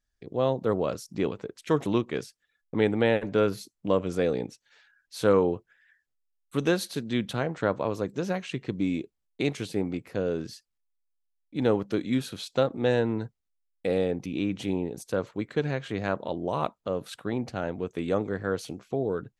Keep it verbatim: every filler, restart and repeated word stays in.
Well, there was. Deal with it. It's George Lucas. I mean, the man does love his aliens. So for this to do time travel, I was like, this actually could be interesting because, you know, with the use of stuntmen and de-aging and stuff, we could actually have a lot of screen time with the younger Harrison Ford